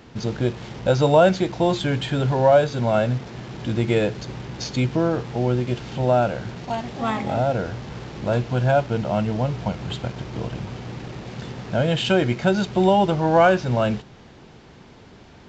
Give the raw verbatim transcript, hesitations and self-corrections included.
look good. As the lines get closer to the horizon line, do they get steeper or they get flatter? Flatter. Flatter. Flatter. Like what happened on your one-point perspective building. Now I'm going to show you, because it's below the horizon line,